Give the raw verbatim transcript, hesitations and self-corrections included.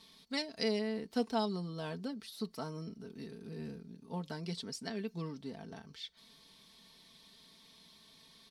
Ve e, Tatavlalılar da sultanın e, e, oradan geçmesinden öyle gurur duyarlarmış.